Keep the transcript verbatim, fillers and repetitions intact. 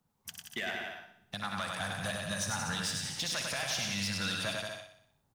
Yeah. And I'm like, I, that, that's not racist. Just like fat shaming isn't really fat.